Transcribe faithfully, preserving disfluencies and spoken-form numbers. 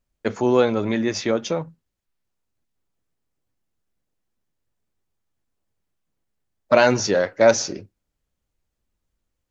de fútbol en dos mil dieciocho. Francia, casi.